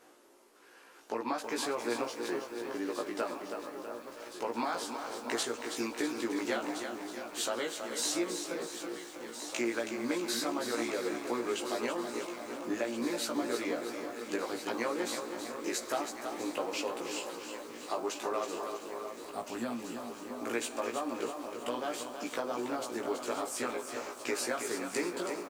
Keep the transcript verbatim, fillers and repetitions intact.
Por más que se os denoste, querido capitán, por más que se os intente humillar, sabed siempre que la inmensa mayoría del pueblo español, la inmensa mayoría de los españoles, está junto a vosotros, a vuestro lado, apoyando, respaldando todas y cada una de vuestras acciones que se hacen dentro